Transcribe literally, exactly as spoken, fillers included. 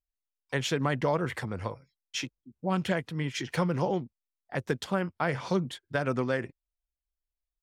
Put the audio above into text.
and said, my daughter's coming home. She contacted me. She's coming home. At the time, I hugged that other lady.